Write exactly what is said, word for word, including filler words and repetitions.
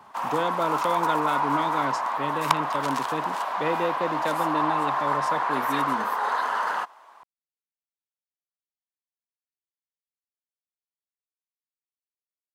doya balo tawangal laabi nogas ɓeyde hen caɓande tati ɓeyde kadi caɓande nayyi hawra sappo e jeeɗiɗi